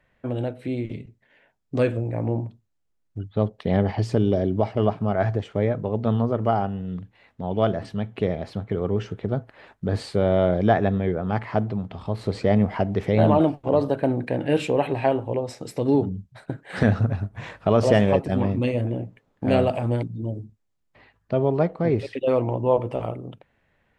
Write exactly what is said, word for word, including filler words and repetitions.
هناك في دايفنج عموما. بالظبط، يعني بحس ال- البحر الأحمر أهدى شوية، بغض النظر بقى عن موضوع الأسماك أسماك القروش وكده. بس آه، لا، لما يبقى معاك حد متخصص يعني وحد لا يا فاهم. معلم خلاص، ده كان كان قرش وراح لحاله، خلاص اصطادوه. مم. خلاص خلاص يعني اتحط بقت في أمان. محمية هناك. لا اه. لا، امان امان. طب والله كويس. كده ايوه، الموضوع بتاع